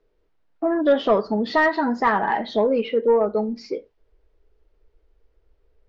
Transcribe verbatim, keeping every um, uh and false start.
空着手从山上下来，手里却多了东西。